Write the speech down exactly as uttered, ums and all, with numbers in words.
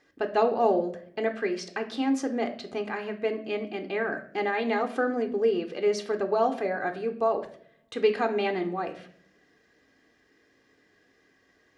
But though old and a priest, I can submit to think I have been in an error, and I now firmly believe it is for the welfare of you both to become man and wife.